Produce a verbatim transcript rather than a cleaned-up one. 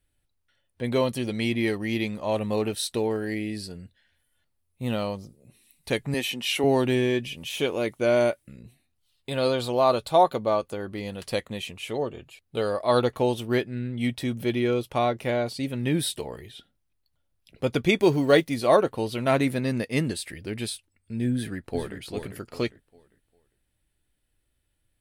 been going through the media, reading automotive stories and, you know, technician shortage and shit like that. And, you know, there's a lot of talk about there being a technician shortage. There are articles written, YouTube videos, podcasts, even news stories. But the people who write these articles are not even in the industry. They're just news reporters, news reporters looking for click.